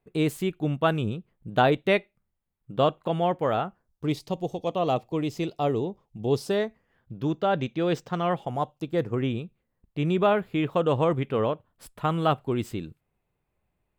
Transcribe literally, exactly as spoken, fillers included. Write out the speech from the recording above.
এফ.এ.চি. Company ডাইটেক dot কমৰ পৰা পৃষ্ঠপোষকতা লাভ কৰিছিল আৰু বোছে দুটা দ্বিতীয় স্থানৰ সমাপ্তিকে ধৰি তিনিবাৰ শীৰ্ষ দহৰ ভিতৰত স্থান লাভ কৰিছিল।